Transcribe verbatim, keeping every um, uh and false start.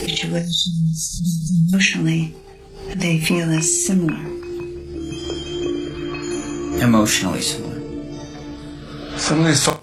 situations emotionally they feel as similar. Emotionally similar. Some of these